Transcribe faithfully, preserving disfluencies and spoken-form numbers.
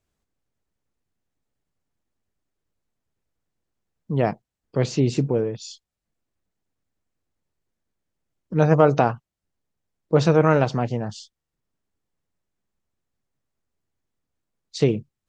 Ya, pues sí, sí puedes. No hace falta. Puedes hacerlo en las máquinas. Sí.